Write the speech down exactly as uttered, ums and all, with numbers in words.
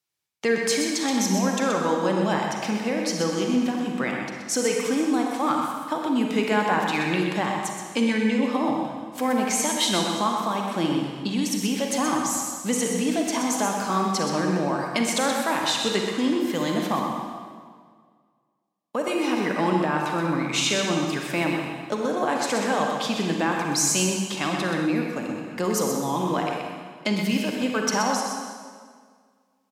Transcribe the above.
They're two times more durable when wet compared to the leading value brand, so they clean like cloth, helping you pick up after your new pet in your new home. For an exceptional cloth-like clean, use Viva Towels. Visit viva towels dot com to learn more and start fresh with a clean feeling of home. Whether you have your own bathroom or you share one with your family, a little extra help keeping the bathroom sink, counter, and mirror clean goes a long way. And Viva paper towels